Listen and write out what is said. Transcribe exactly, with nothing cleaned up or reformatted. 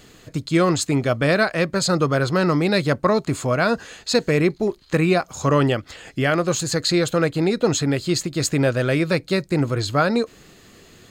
Κατοικιών στην Καμπέρα έπεσαν τον περασμένο μήνα για πρώτη φορά σε περίπου τρία χρόνια. Η άνοδος της αξίας των ακινήτων συνεχίστηκε στην Αδελαΐδα και την Βρισβάνη.